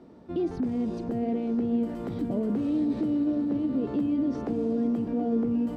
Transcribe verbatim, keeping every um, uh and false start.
І смерть переміг, один ти великий і достойний хвали.